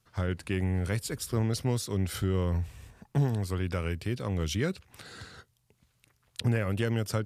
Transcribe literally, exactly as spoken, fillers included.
halt gegen Rechtsextremismus und für Solidarität engagiert. Naja, und die haben jetzt halt